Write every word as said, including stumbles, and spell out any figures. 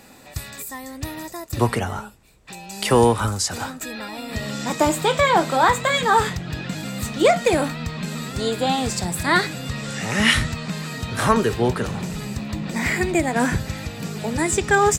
僕らは共犯者だ。私世界を壊したいの。付き合ってよ、偽善者さ。え？なんで僕なの？なんでだろう。同じ顔して